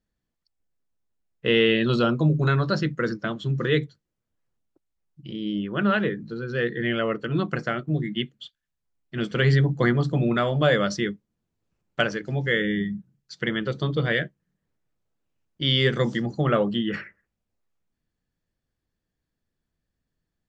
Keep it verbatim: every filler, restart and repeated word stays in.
Eh, nos daban como una nota si presentábamos un proyecto. Y bueno, dale, entonces eh, en el laboratorio nos prestaban como que equipos. Y nosotros hicimos, cogimos como una bomba de vacío para hacer como que experimentos tontos allá y rompimos como la boquilla.